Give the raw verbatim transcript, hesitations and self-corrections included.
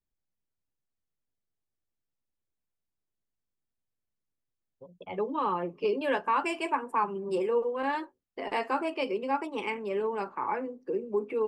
Dạ đúng rồi, kiểu như là có cái cái văn phòng vậy luôn á. À, có cái, cái kiểu như có cái nhà ăn vậy luôn là khỏi kiểu buổi trưa